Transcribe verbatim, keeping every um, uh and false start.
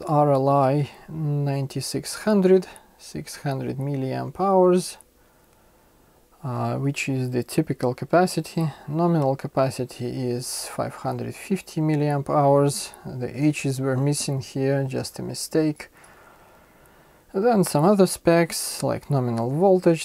R L I ninety-six hundred, six hundred milliamp hours, uh, which is the typical capacity. Nominal capacity is five hundred fifty milliamp hours. The H's were missing here, just a mistake. Then some other specs like nominal voltage